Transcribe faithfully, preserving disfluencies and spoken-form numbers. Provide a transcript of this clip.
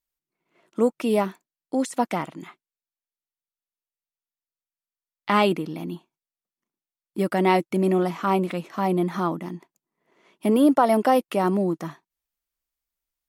Lukija Usva Kärnä. Äidilleni, joka näytti minulle Heinrich Heinen haudan, ja niin paljon kaikkea muuta,